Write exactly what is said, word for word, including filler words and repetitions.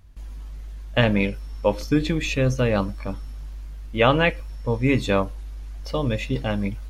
Emil powstydził się za Janka. Janek powiedział, co myśli Emil.